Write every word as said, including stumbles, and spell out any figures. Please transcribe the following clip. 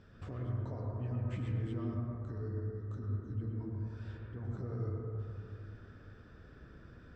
faut encore bien plus besoin que, que, que de mots. Donc, euh,